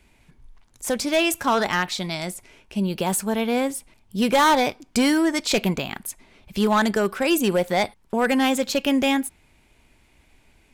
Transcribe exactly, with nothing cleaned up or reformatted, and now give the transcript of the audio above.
So today's call to action is, can you guess what it is? You got it. Do the chicken dance. If you want to go crazy with it, organize a chicken dance